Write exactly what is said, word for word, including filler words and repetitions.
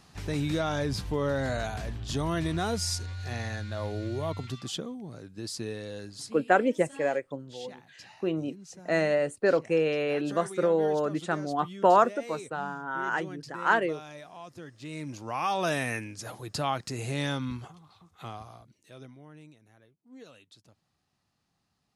Thank you guys for uh, joining us and uh, welcome to the show. Uh, this is ascoltarvi e chiacchierare con voi. Quindi eh, spero che il vostro, diciamo, apporto possa aiutare. Author James Rollins. We talked to him uh, the other morning and had a really just a